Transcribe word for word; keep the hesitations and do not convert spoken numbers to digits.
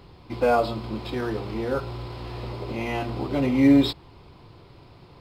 thousandth material here, and we're going to use